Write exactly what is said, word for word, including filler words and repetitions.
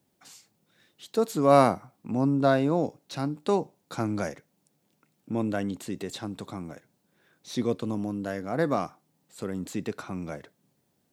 一つは問題をちゃんと考える。問題についてちゃんと考える。仕事の問題があればそれについて考える。